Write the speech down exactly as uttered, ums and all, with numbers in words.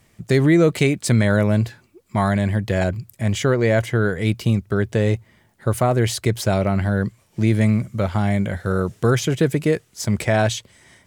They relocate to Maryland, Maren and her dad, and shortly after her eighteenth birthday, her father skips out on her, leaving behind her birth certificate, some cash,